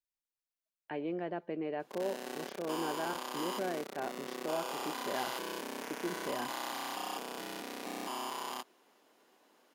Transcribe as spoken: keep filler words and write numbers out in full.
Haien garapenerako oso ona da lurra eta hostoak zikintzea.